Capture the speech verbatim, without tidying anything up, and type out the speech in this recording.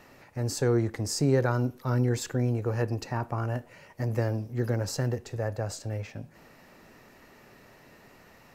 And so you can see it on, on your screen. You go ahead and tap on it, and then you're going to send it to that destination.